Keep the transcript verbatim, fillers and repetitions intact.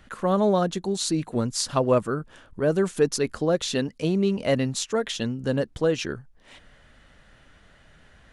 Chronological sequence, however, rather fits a collection aiming at instruction than at pleasure.